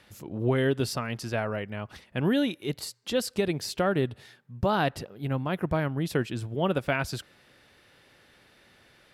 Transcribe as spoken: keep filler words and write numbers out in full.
where the science is at right now. And really, it's just getting started, but, you know, microbiome research is one of the fastest